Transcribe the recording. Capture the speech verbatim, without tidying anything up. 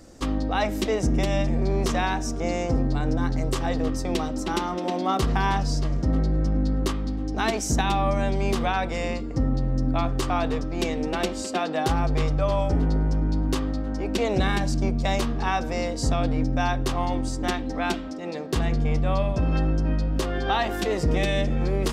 Life is good, who's asking? I'm not entitled to my time or my passion. Nice, sour, and me ragged. God tried to be a nice, shot to have it all. You can ask, you can't have it. Shorty back home, snack wrapped in a blanket, oh. Life is good, who's